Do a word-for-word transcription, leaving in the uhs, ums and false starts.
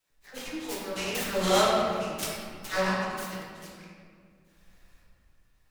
People donate for love.